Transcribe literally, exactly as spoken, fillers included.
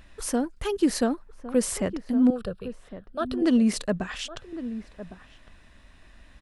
Sir, thank you, sir, Chris said and moved away, not in the least abashed.